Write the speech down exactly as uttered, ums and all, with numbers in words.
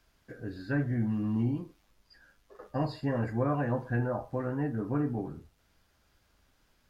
Zagumny, ancien joueur et entraîneur polonais de volley-ball.